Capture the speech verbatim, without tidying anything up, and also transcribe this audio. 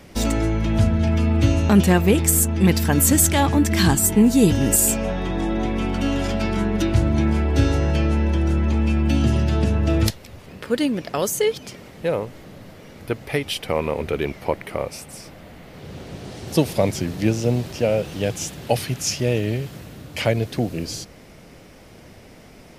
Unterwegs mit Franziska und Carsten Jebens. Pudding mit Aussicht? Ja, der Page-Turner unter den Podcasts. So, Franzi, wir sind ja jetzt offiziell keine Touris.